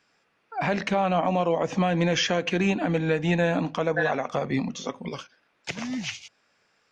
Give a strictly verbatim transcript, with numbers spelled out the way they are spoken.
هل كان عمر وعثمان من الشاكرين أم الذين انقلبوا على أعقابهم؟ جزاكم الله خير.